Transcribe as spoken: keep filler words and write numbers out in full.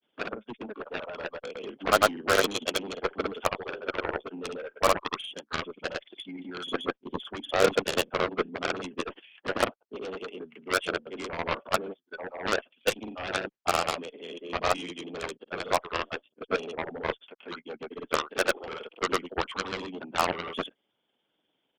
Speaking of that, by the way, range and the hospitals and the one percent for the next few years is a sweet size of the home, but not only that, in the direction of the all our finances and all that, at the same time, um, in my view, you know, it does offer us almost, you know, it's over thirty-four trillion dollars